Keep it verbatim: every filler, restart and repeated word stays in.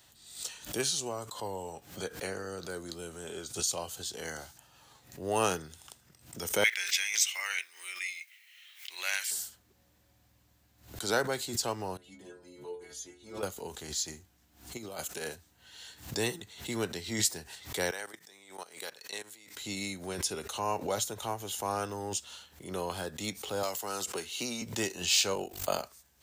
This is why I call the era that we live in is the softest era. One, the fact that James Harden really left, because everybody keep talking about he didn't leave O K C. He left O K C. He left there. Then he went to Houston, got everything he wanted. He got the M V P, went to the Con- Western Conference Finals, you know, had deep playoff runs, but he didn't show up.